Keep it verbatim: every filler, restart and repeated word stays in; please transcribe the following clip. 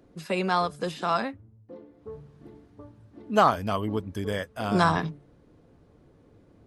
female of the show? No, no, we wouldn't do that. Um, no.